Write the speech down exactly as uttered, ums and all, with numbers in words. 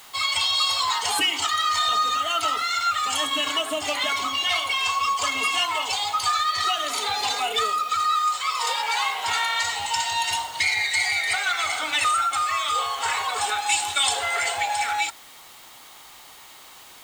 Y así nos preparamos para este hermoso contrapunteo, demostrando cuál es el barrio. Vamos con el zapateo, reto, platito,